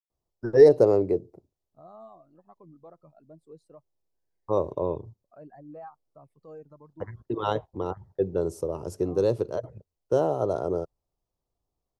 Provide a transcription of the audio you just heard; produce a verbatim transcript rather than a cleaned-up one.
هي تمام جدا. اه نروح ناكل من البركه، البان سويسرا، اه اه. القلاع بتاع الفطاير ده برضو. دي معاك معاك جدا الصراحه، اه اسكندريه في الاكل ده. لا انا